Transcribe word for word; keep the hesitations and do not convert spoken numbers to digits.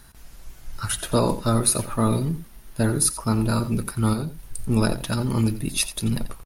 After twelve hours of rowing, Darius climbed out of the canoe and led John on the beach to nap.